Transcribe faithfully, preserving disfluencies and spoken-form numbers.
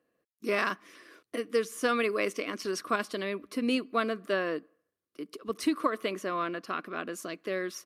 Yeah. There's so many ways to answer this question. I mean, to me, one of the, well, two core things I want to talk about is like there's